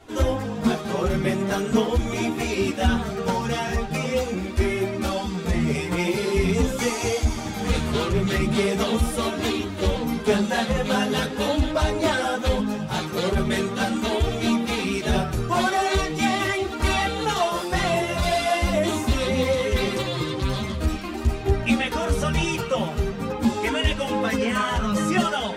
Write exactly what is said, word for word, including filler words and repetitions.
Atormentando mi vida por alguien que no merece. Mejor me quedo solito que andar mal acompañado. Atormentando mi vida por alguien que no merece. Y mejor solito que mal acompañado, ¿sí o no?